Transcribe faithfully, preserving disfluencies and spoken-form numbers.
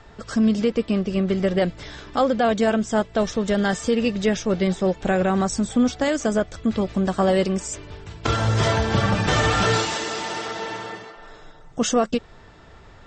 милдет экендигин билдирди. Алдыдагы жарым саатта ушул жана сергек жашоо ден соолук программасын сунуштайбыз. Азаттыктын толкунда кала бериңиз. Куш убакыт